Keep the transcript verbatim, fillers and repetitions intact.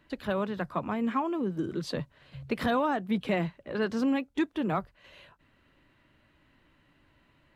så kræver det, at der kommer en havneudvidelse. Det kræver, at vi kan... Altså, der er simpelthen ikke dybde nok.